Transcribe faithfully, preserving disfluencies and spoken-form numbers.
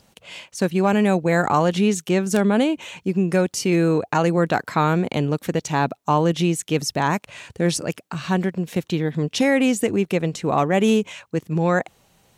So if you want to know where Ologies gives our money, you can go to ali ward dot com and look for the tab Ologies Gives Back. There's like one hundred fifty different charities that we've given to already, with more